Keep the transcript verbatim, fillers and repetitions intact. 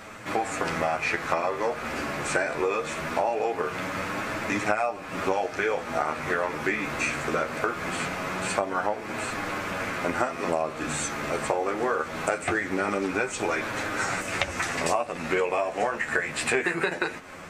People from uh, Chicago, Saint Louis, all over. These houses were all built out here on the beach for that purpose. Summer homes and hunting lodges. That's all they were. That's the reason none of them insulated. A lot of them built out of orange crates too.